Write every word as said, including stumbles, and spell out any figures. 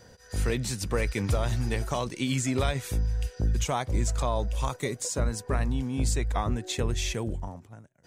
Fridge that's breaking down. They're called Easy Life. The track is called Pockets and it's brand new music on the chillest show on planet Earth.